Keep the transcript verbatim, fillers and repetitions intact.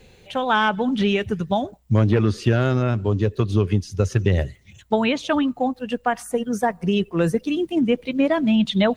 Olá, bom dia, tudo bom? Bom dia, Luciana, bom dia a todos os ouvintes da C B L. Bom, este é um encontro de parceiros agrícolas. Eu queria entender primeiramente, né, o